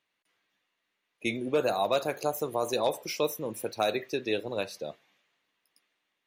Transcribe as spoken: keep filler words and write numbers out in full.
Gegenüber der Arbeiterklasse war sie aufgeschlossen und verteidigte deren Rechte.